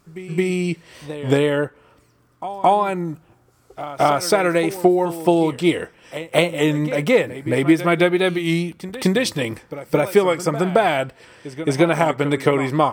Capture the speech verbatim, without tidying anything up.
be there on uh, Saturday for full gear. And, and, and again, maybe, maybe it's my W W E conditioning, but I feel, but I feel like, like something bad is going to happen to Cody's mom.